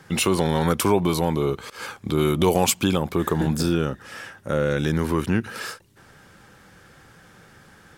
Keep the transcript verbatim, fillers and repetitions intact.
Une chose, on a toujours besoin de, de, d'orange pile, un peu comme on dit, euh, les nouveaux venus.